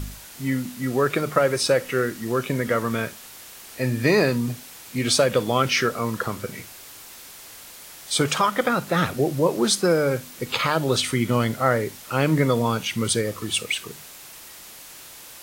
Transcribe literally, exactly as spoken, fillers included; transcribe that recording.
you you work in the private sector, you work in the government, and then you decide to launch your own company. So talk about that. What, what was the, the catalyst for you going, all right, I'm going to launch Mosaic Resource Group?